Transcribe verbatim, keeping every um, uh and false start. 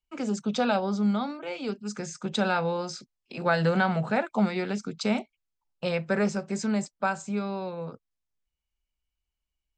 que se escucha la voz de un hombre y otros que se escucha la voz igual de una mujer, como yo la escuché, eh, pero eso, que es un espacio